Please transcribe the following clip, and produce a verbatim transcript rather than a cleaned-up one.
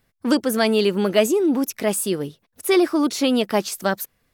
Вы позвонили в магазин «Будь красивой» в целях улучшения качества обслуживания.